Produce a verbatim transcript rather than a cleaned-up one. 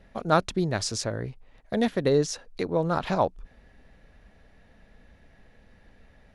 ought not to be necessary, and if it is, it will not help.